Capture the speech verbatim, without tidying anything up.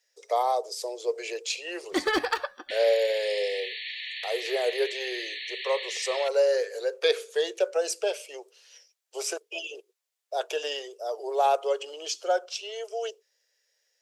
resultados, são os objetivos. é, a engenharia de, de produção ela é, ela é perfeita para esse perfil. Você tem aquele, o lado administrativo e